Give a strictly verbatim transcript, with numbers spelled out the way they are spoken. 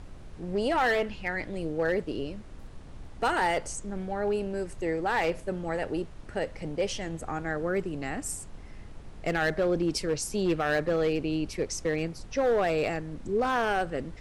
we are inherently worthy, but the more we move through life, the more that we put conditions on our worthiness and our ability to receive, our ability to experience joy and love and